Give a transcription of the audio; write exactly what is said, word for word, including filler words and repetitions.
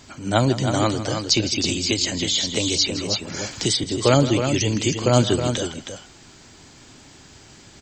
Nangati nangata chigi chigi ije chanjo denge chingwa. Tesi de koranzo yurimdi koranzo gita.